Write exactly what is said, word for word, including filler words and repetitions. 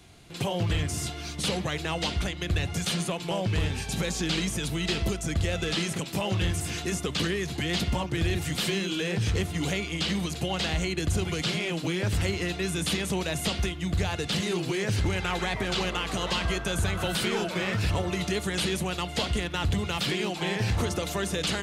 Opponents. So right now I'm claiming that this is our moment, especially since we didn't put together these components. It's the bridge, bitch, bump it if you feel it. If you hating, you was born a hater to begin with. Hating is a sin, so that's something you gotta deal with. When I rap and when I come, I get the same fulfillment. Only difference is when I'm fucking, I do not film it. Christopher said turn